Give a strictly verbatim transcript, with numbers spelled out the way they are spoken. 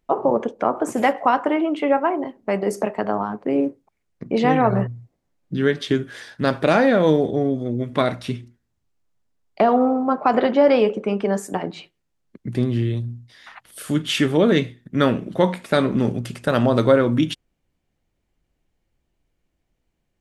Opa, outra topa. Se der quatro, a gente já vai, né? Vai dois pra cada lado e, e Que já legal. joga. Divertido. Na praia ou, ou algum parque? É uma quadra de areia que tem aqui na cidade. Entendi. Futevôlei? Não, qual que que tá no, no- o que que tá na moda agora é o beach